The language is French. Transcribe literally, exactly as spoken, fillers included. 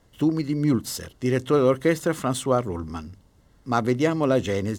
Stumi di Mülzer, direttore d'orchestra François Ruhlmann. Ma vediamo la genesi